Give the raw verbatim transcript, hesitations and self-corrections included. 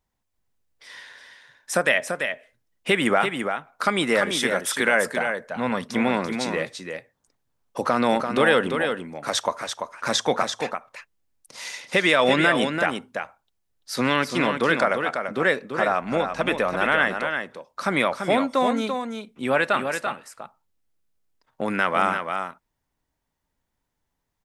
さて、さて、蛇は神である種が作られた野の生き物のうちで、他のどれよりも賢かった。蛇は女に言った。その木のどれからも食べてはならないと、神は本当に言われたのですか？女は、